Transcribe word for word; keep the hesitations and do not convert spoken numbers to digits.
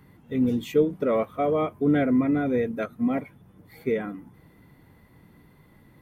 En el show trabajaba una hermana de Dagmar Jean.